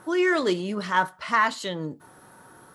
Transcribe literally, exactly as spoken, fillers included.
clearly you have passion